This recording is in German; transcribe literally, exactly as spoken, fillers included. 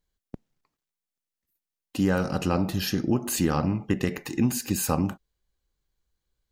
Der Atlantische Ozean bedeckt insgesamt